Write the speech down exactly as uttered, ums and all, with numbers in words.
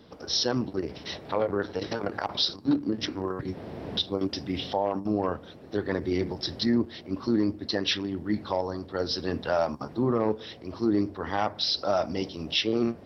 assembly. However, if they have an absolute majority, there's going to be far more that they're going to be able to do, including potentially recalling President uh, Maduro, including perhaps uh, making change